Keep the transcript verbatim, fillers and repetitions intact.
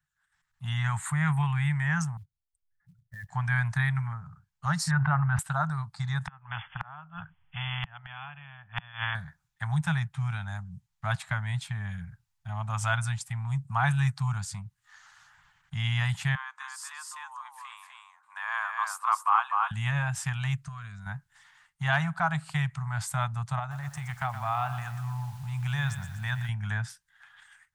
E eu fui evoluir mesmo. eh, Quando eu entrei no. Antes de entrar no mestrado, eu queria entrar no mestrado e a minha área é, é muita leitura, né? Praticamente é uma das áreas onde tem muito mais leitura, assim. E a gente é devido, enfim, né? Nosso trabalho ali é ser leitores, né? E aí o cara que quer ir pro mestrado, doutorado, ele tem que acabar lendo em inglês, né? Lendo em inglês.